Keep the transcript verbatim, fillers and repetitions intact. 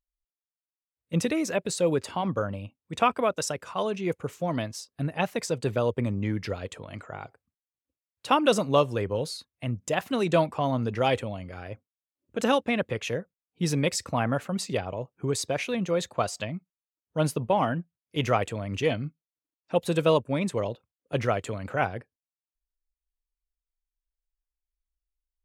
In today's episode with Tom Burney, we talk about the psychology of performance and the ethics of developing a new dry tooling crack. Tom doesn't love labels, and definitely don't call him the dry tooling guy. But to help paint a picture, he's a mixed climber from Seattle who especially enjoys questing, runs The Barn, a dry tooling gym, helped to develop Wayne's World, a dry tooling crag.